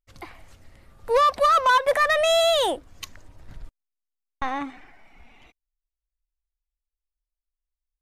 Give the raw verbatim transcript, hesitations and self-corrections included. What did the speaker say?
पुआ पुआ बाप दिखा रहा नहीं।